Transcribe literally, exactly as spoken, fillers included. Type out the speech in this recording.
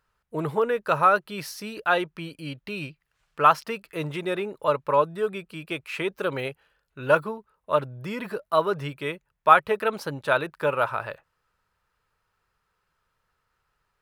उन्होंने कहा कि सीआईपीईटी प्लास्टिक इंजीनियरिंग और प्रौद्योगिकी के क्षेत्र में लघु और दीर्घ अवधि के पाठ्यक्रम संचालित कर रहा है।